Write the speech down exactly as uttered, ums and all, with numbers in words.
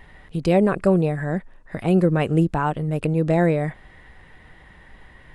He dared not go near her. Her anger might leap out and make a new barrier.